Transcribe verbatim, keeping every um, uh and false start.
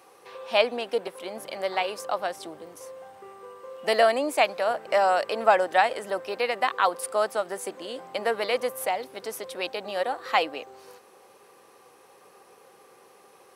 help make a difference in the lives of our students. The Learning Center uh, in Vadodara is located at the outskirts of the city, in the village itself, which is situated near a highway.